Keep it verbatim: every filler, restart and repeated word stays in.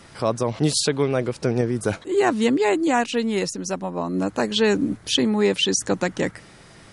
chodzą. Nic szczególnego w tym nie widzę. Ja wiem, ja nie, że nie jestem zabobonna, także przyjmuję wszystko tak jak